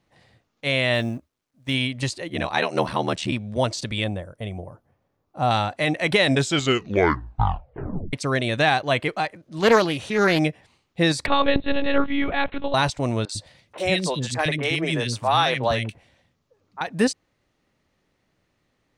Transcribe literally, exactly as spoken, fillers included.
and the just, you know, I don't know how much he wants to be in there anymore. Uh, and again, this isn't like it's or any of that. Like, it, I, literally hearing his comments in an interview after the last one was canceled just kind of gave me this vibe. Like, I, this